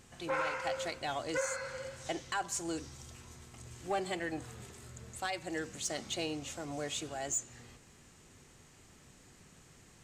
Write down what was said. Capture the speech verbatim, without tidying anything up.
My catch right now is an absolute one hundred, five hundred percent change from where she was.